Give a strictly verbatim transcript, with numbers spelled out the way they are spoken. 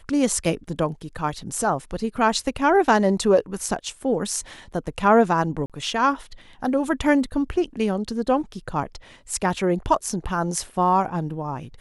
narrowly escaped the donkey cart himself, but he crashed the caravan into it with such force that the caravan broke a shaft and overturned completely onto the donkey cart, scattering pots and pans far and wide.